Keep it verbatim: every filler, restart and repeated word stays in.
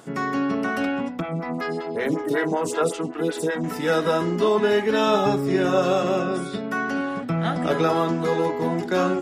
Entremos a su presencia dándole gracias, aclamándolo con canciones.